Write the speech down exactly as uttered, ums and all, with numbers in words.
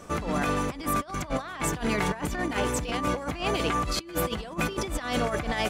and is built to last on your dresser, nightstand, or vanity. Choose the Yofi Design Organizer